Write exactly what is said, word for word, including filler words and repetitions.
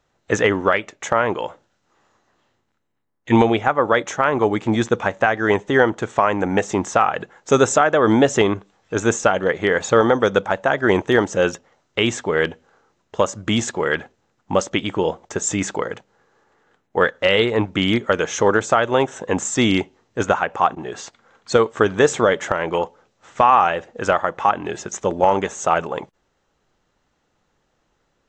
is a right triangle. And when we have a right triangle, we can use the Pythagorean theorem to find the missing side. So the side that we're missing is this side right here. So remember, the Pythagorean theorem says a squared plus b squared must be equal to c squared, where a and b are the shorter side length and c is the hypotenuse. So for this right triangle, five is our hypotenuse. It's the longest side length.